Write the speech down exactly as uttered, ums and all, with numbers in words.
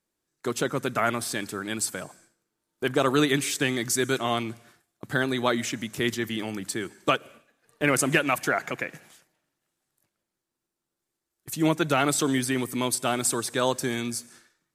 Go check out the Dino Center in Innisfail. They've got a really interesting exhibit on apparently why you should be K J V only too. But anyways, I'm getting off track. Okay. If you want the dinosaur museum with the most dinosaur skeletons